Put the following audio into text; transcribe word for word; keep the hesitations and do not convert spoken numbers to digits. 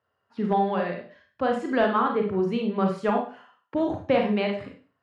qui vont euh, possiblement déposer une motion pour permettre